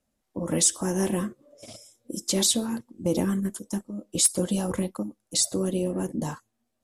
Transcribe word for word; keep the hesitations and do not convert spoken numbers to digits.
Urrezko adarra itsasoak bereganatutako historiaurreko estuario bat da.